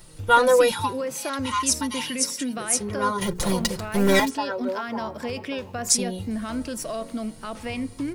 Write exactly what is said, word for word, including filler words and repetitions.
Die U S A mit diesen Beschlüssen weiter vom Freihandel und einer regelbasierten Handelsordnung abwenden.